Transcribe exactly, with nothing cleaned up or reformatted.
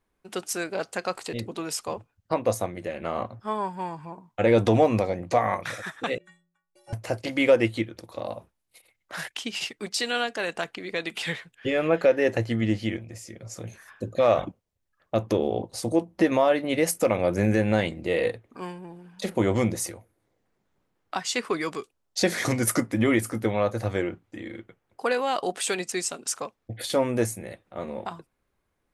突が高くてってことですか？サンタさんみたいな、はあはあはあれがど真ん中にバーンってあって、焚き火ができるとか、あ。焚き火、うちの中で焚き火ができる。家の中で焚き火できるんですよ。そういうとか、あと、そこって周りにレストランが全然ないんで、うん。シェフを呼ぶんですよ。あ、シェフを呼ぶ。シェフ呼んで作って、料理作ってもらって食べるっていうこれはオプションについてたんですか？オプションですね。あの、あ、